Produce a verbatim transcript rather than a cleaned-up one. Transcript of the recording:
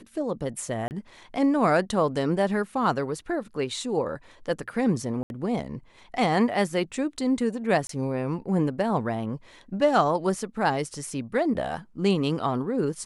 Philip had said, and Nora told them that her father was perfectly sure that the Crimson would win. And as they trooped into the dressing room when the bell rang, Belle was surprised to see Brenda leaning on Ruth's